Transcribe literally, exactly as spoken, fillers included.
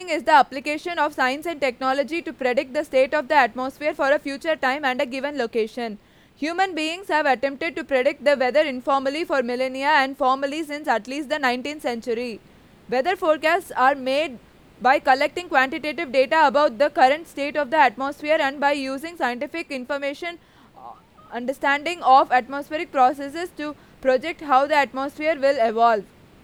is the application of science and technology to predict the state of the atmosphere for a future time and a given location. Human beings have attempted to predict the weather informally for millennia and formally since at least the nineteenth century. Weather forecasts are made by collecting quantitative data about the current state of the atmosphere and by using scientific information uh, understanding of atmospheric processes to project how the atmosphere will evolve.